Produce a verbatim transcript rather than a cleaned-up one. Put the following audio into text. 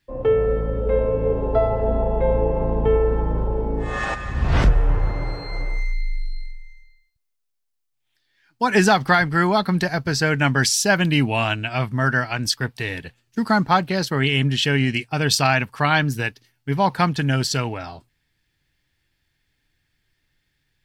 What is up, Crime Crew? Welcome to episode number seventy-one of Murder Unscripted, true crime podcast where we aim to show you the other side of crimes that we've all come to know so well.